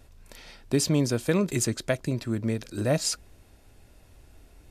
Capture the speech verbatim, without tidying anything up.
This means that Finland is expecting to emit less